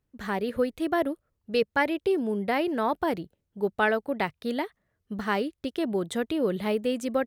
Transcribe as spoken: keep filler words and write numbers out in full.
ଭାରି ହୋଇଥିବାରୁ ବେପାରୀଟି ମୁଣ୍ଡାଇ ନ ପାରି ଗୋପାଳକୁ ଡାକିଲା, ଭାଇ ଟିକେ ବୋଝଟି ଓହ୍ଲାଇ ଦେଇ ଯିବଟି ।